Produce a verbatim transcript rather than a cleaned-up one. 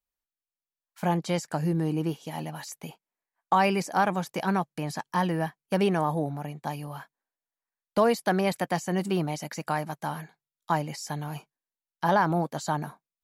Francesca hymyili vihjailevasti. Ailis arvosti anoppinsa älyä ja vinoa huumorintajua. Toista miestä tässä nyt viimeiseksi kaivataan, Ailis sanoi. Älä muuta sano.